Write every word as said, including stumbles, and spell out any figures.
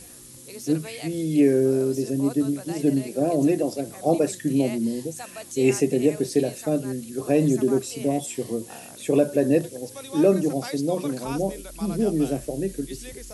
Depuis euh, les années deux mille dix deux mille vingt, on est dans un grand basculement du monde, et c'est-à-dire que c'est la fin du, du règne de l'Occident sur, euh, sur la planète. L'homme du renseignement, généralement, est toujours mieux informé que le décideur.